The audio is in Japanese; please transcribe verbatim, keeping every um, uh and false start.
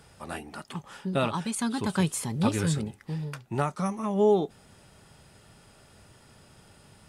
はないんだと。だから安倍さんが高市さんにそういうふうに仲間を